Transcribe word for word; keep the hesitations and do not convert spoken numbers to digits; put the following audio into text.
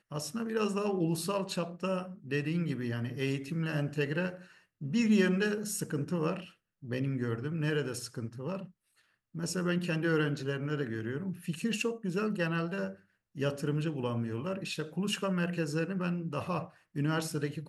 Aslında biraz daha ulusal çapta dediğin gibi yani eğitimle entegre bir yerinde sıkıntı var. Benim gördüğüm nerede sıkıntı var? Mesela ben kendi öğrencilerimde de görüyorum. Fikir çok güzel, genelde yatırımcı bulamıyorlar. İşte kuluçka merkezlerini ben daha üniversitedeki